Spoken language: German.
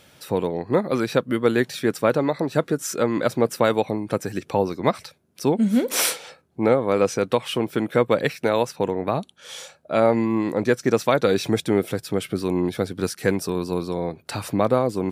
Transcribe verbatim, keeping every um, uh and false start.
Herausforderung, ne? Also ich habe mir überlegt, ich will jetzt weitermachen. Ich habe jetzt ähm, erstmal zwei Wochen tatsächlich Pause gemacht, so, mhm. ne, weil das ja doch schon für den Körper echt eine Herausforderung war. Ähm, und jetzt geht das weiter. Ich möchte mir vielleicht zum Beispiel so ein, ich weiß nicht, ob ihr das kennt, so so so Tough Mudder, so ein